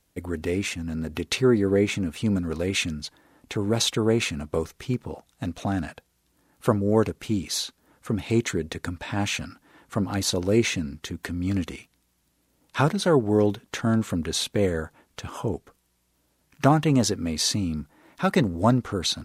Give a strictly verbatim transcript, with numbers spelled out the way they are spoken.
degradation and the deterioration of human relations to restoration of both people and planet, from war to peace, from hatred to compassion, from isolation to community. How does our world turn from despair to hope? Daunting as it may seem, how can one person,